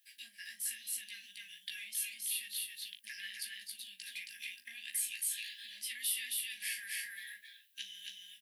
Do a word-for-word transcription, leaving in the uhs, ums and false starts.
其实学学是是呃